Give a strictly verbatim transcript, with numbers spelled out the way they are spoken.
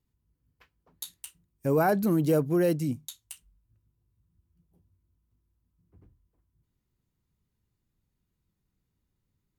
Ẹ̀wà dùn jẹ búrẹ́dì.